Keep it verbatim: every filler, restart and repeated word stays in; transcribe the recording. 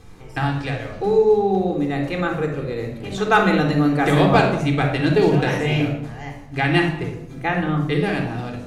Ah, claro. Uh, mira, ¿qué más retro querés? Yo también lo tengo en casa. Que vos participaste, ¿no te gusta? Sí. Ganaste. Ganó. Es la ganadora.